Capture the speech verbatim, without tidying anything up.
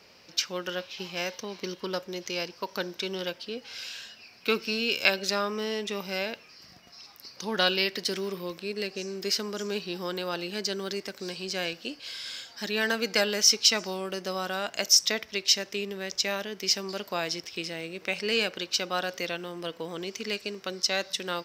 छोड़ रखी है तो बिल्कुल अपनी तैयारी को कंटिन्यू रखिए, क्योंकि एग्ज़ाम जो है थोड़ा लेट ज़रूर होगी लेकिन दिसंबर में ही होने वाली है, जनवरी तक नहीं जाएगी। हरियाणा विद्यालय शिक्षा बोर्ड द्वारा एचटेट परीक्षा तीन व चार दिसंबर को आयोजित की जाएगी। पहले यह परीक्षा बारह तेरह नवंबर को होनी थी, लेकिन पंचायत चुनाव